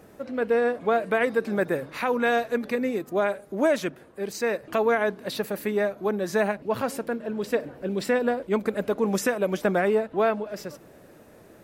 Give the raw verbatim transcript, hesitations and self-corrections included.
المدى وبعيدة المدى حول إمكانية وواجب إرساء قواعد الشفافية والنزاهة، وخاصة المساءلة. المساءلة يمكن أن تكون مساءلة مجتمعية ومؤسسة.